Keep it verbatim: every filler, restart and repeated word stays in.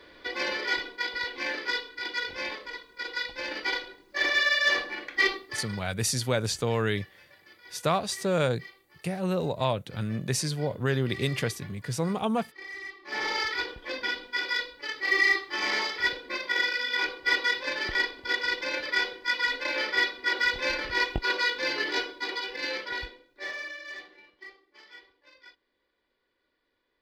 Somewhere. This is where the story starts to get a little odd, and this is what really, really interested me, because on, on my